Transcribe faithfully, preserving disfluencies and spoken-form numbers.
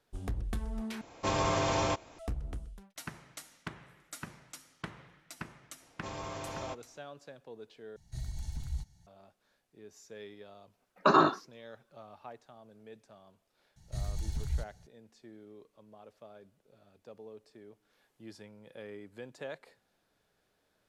Uh, the sound sample that you're uh, is a uh, snare, uh, high tom and mid tom. Uh, these were tracked into a modified uh, double oh two using a Vintech